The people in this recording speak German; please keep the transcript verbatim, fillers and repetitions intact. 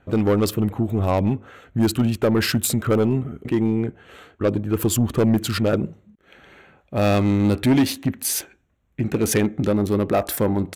dann wollen was von dem Kuchen haben. Wie hast du dich damals schützen können gegen Leute, die da versucht haben mitzuschneiden? Ähm, natürlich gibt es Interessenten dann an so einer Plattform und